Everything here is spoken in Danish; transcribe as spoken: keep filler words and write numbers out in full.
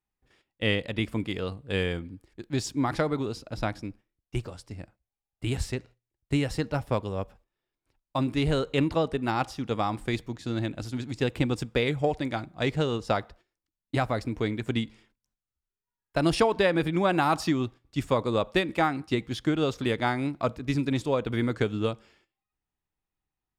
øh, at det ikke fungerede. Øh, hvis Mark Zuckerberg ud og sagt sådan, det er ikke også det her. Det er jeg selv. Det er jeg selv, der har fucket op. Om det havde ændret det narrativ, der var om Facebook sidenhen. Altså hvis, hvis de havde kæmpet tilbage hårdt dengang, og ikke havde sagt, jeg har faktisk en pointe, fordi der er noget sjovt der med, fordi nu er narrativet, de fuckede op dengang, de har ikke beskyttet os flere gange, og det er ligesom den historie, der bliver ved med at køre videre.